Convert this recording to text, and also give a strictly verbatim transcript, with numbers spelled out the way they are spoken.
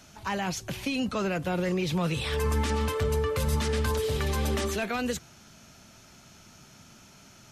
a las cinco de la tarde del mismo día. Se lo acaban de